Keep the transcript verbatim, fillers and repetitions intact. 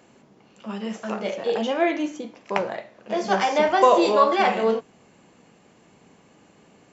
!wah! that sucks sia I never really see people like like the super old kind